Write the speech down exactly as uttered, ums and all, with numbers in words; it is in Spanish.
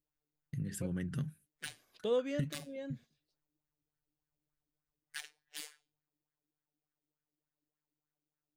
en este momento? Todo bien, todo bien.